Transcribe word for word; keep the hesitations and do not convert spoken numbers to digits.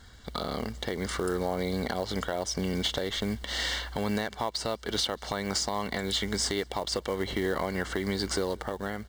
Um, take me for longing, Alison Krauss and Union Station. And when that pops up, it'll start playing the song, and as you can see, it pops up over here on your Free Musiczilla program.